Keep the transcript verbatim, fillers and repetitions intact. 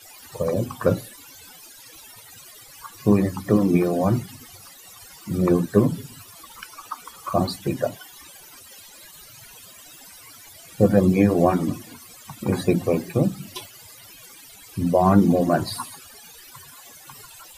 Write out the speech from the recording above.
square plus two into mu one mu two cos theta. So the mu one is equal to bond moments